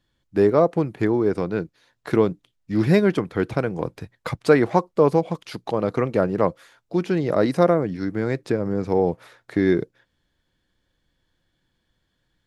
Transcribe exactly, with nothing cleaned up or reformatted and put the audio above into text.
내가 본 배우에서는 그런 유행을 좀 덜 타는 것 같아. 갑자기 확 떠서 확 죽거나 그런 게 아니라 꾸준히 아, 이 사람은 유명했지 하면서 그